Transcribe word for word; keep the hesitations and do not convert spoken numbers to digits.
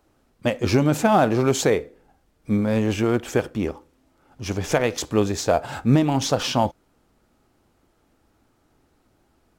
Mais je me fais mal, je le sais. Mais je vais te faire pire. Je vais faire exploser ça, même en sachant